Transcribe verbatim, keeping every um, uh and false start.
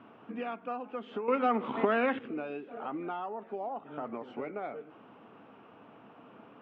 Wedi adael dy swydd am chwech neu am naw o'r gloch ar nos Wener.